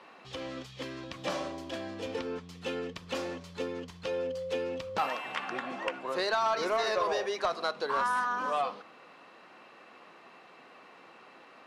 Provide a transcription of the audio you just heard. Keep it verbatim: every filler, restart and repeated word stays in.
フェラーリ製のベビーカーとなっております。